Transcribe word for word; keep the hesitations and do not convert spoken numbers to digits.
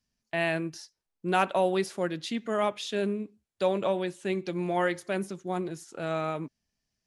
and not always for the cheaper option. Don't always think the more expensive one is um,